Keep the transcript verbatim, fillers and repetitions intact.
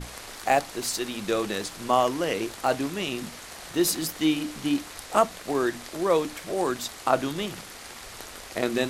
at the city known as Ma'ale Adumim. This is the, the upward road towards Adumim. And then